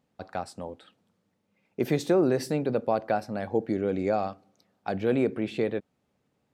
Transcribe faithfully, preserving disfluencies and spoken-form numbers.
podcast note. If you're still listening to the podcast, and I hope you really are, I'd really appreciate it